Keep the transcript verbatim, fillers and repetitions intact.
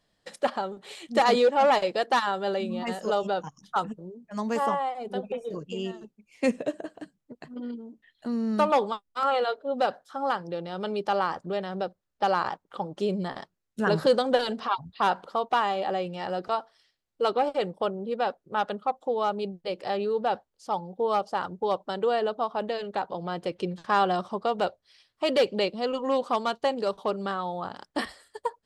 ตามจะอายุเท่าไหร่ก็ตามอะไรอย่างเงี้ยเราแบบขำต้องไปใช่ส่งต้องไปอยู่ที่ที่นั่นอืมอืมตลกมากเลยแล้วคือแบบข้างหลังเดี๋ยวนี้มันมีตลาดด้วยนะแบบตลาดของกินน่ะหลัแล้วงคือต้องเดินผ่านผับเข้าไปอะไรอย่างเงี้ยแล้วก็เราก็เห็นคนที่แบบมาเป็นครอบครัวมีเด็กอายุแบบสองขวบสามขวบมาด้วย แล้วพอเขาเดินกลับออกมาจากกินข้าวแล้วเขาก็แบบให้เด็กๆให้ลูกๆเขามาเต้นกับคนเมาอ่ะ